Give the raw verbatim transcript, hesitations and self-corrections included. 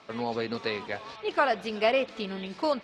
nuova enoteca. Nicola Zingaretti in un incontro